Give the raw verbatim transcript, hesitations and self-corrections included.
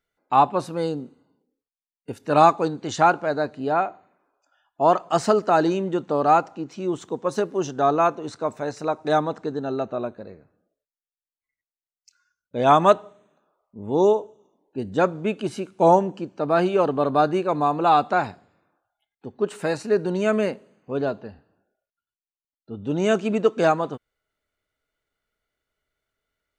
آپس میں افتراق و انتشار پیدا کیا اور اصل تعلیم جو تورات کی تھی اس کو پس پش ڈالا، تو اس کا فیصلہ قیامت کے دن اللہ تعالیٰ کرے گا۔ قیامت وہ کہ جب بھی کسی قوم کی تباہی اور بربادی کا معاملہ آتا ہے تو کچھ فیصلے دنیا میں ہو جاتے ہیں، تو دنیا کی بھی تو قیامت ہو۔